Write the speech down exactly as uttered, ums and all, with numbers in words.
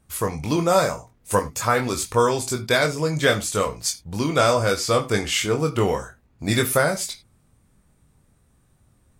From Blue Nile. From timeless pearls to dazzling gemstones, Blue Nile has something she'll adore. Need it fast?